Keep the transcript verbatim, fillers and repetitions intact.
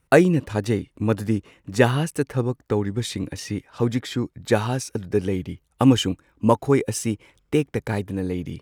ꯑꯩꯅ ꯊꯥꯖꯩ ꯃꯗꯨꯗꯤ ꯖꯍꯥꯖꯇ ꯊꯕꯛ ꯇꯧꯔꯤꯕꯁꯤꯡ ꯑꯁꯤ ꯍꯧꯖꯤꯛꯁꯨ ꯖꯍꯥꯖ ꯑꯗꯨꯗ ꯂꯩꯔꯤ ꯑꯃꯁꯨꯡ ꯃꯈꯣꯏ ꯑꯁꯤ ꯇꯦꯛꯇ ꯀꯥꯏꯗꯅ ꯂꯩꯔꯤ꯫